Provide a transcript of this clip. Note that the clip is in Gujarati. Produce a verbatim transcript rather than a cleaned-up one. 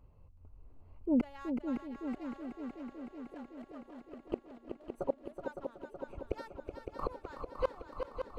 ગયા